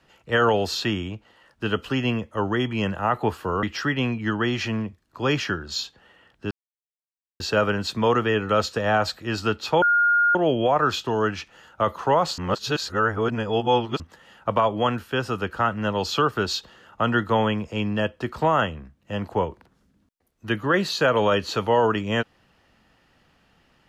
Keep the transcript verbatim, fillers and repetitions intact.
Aral Sea, the depleting Arabian aquifer, retreating Eurasian glaciers. This, this evidence motivated us to ask, is the total water storage across about one-fifth of the continental surface undergoing a net decline, end quote. The GRACE satellites have already answered